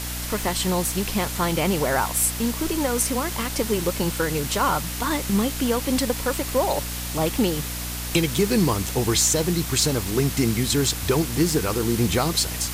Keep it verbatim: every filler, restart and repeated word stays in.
Professionals you can't find anywhere else, including those who aren't actively looking for a new job, but might be open to the perfect role, like me. In a given month, over seventy percent of LinkedIn users don't visit other leading job sites.